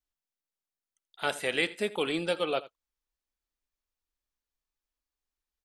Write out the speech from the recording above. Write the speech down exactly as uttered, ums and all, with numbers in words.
Hacia el este colinda con la